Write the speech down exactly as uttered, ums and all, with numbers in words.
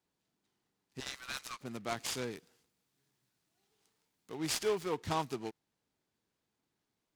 He even ends up in the back seat. But we still feel comfortable